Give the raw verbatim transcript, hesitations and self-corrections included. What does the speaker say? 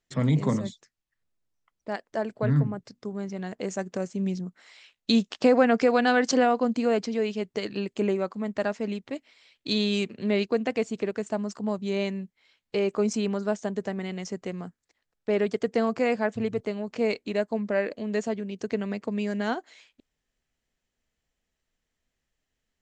son iconos. exacto. Ta- tal cual Mm, como tú, tú mencionas, exacto, así mismo. Y qué bueno, qué bueno haber charlado contigo. De hecho, yo dije te- le- que le iba a comentar a Felipe y me di cuenta que sí, creo que estamos como bien, eh, coincidimos bastante también en ese tema. Pero ya te tengo que dejar, Felipe, tengo que ir a comprar un desayunito que no me he comido nada.